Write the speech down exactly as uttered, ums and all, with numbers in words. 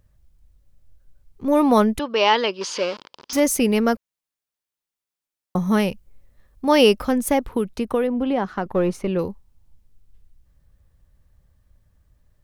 মোৰ মনটো বেয়া লাগিছে যে চিনেমাখন নহয়। মই এইখন চাই ফূৰ্তি কৰিম বুলি আশা কৰিছিলোঁ।